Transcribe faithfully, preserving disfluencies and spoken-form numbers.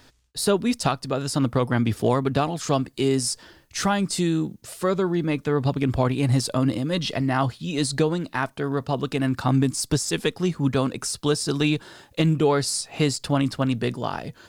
So we've talked about this on the program before, but Donald Trump is trying to further remake the Republican Party in his own image, and now he is going after Republican incumbents specifically who don't explicitly endorse his twenty twenty big lie.